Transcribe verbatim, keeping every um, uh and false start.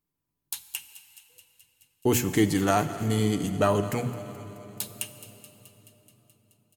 Oṣù kejìlá ni ìgbà ọdún.